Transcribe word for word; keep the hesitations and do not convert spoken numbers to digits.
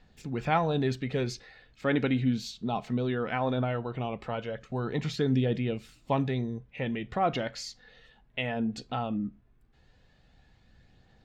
with Alan is because, for anybody who's not familiar, Alan and I are working on a project. We're interested in the idea of funding handmade projects, and um,